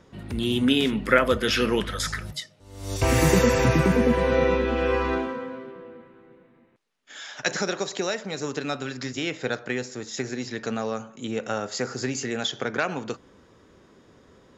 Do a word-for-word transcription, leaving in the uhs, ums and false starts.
Не имеем права даже рот раскрыть. Это Ходорковский лайв. Меня зовут Ренат Давлетгильдеев. Я рад приветствовать всех зрителей канала и э, всех зрителей нашей программы.